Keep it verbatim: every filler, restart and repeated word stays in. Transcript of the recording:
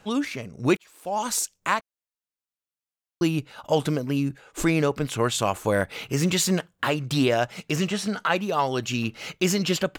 solution, which FOSS actually ultimately free and open source software isn't just an idea, isn't just an ideology, isn't just a